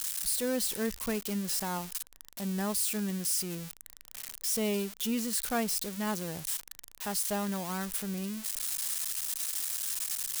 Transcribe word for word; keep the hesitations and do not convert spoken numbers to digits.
stirrest earthquake in the south, and maelstrom in the sea. Say, Jesus Christ of Nazareth, hast thou no arm for me?